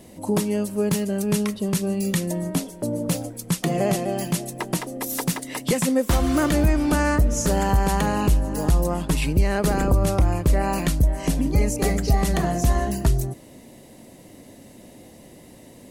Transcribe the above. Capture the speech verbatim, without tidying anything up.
Kuya fuera na mincha vaina. Yeah. Ya se me fama me masa. Wawa, shinya bawa aka. Minyes kenchana.